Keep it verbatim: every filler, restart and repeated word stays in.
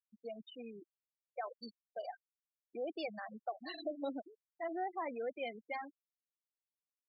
间去教义，对啊，有一点难懂，但是它有一点像